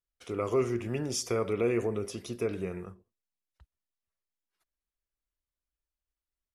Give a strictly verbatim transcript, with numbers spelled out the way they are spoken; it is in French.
de la revue du ministère de l'aéronautique italienne.